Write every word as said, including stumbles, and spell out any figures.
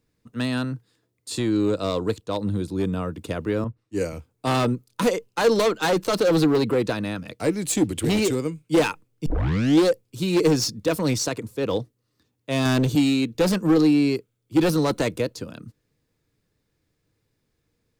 man to uh, Rick Dalton, who is Leonardo DiCaprio. Yeah. Um, I I loved. I thought that was a really great dynamic. I did too. Between he, the two of them. Yeah. He, he is definitely second fiddle, and he doesn't really. He doesn't let that get to him.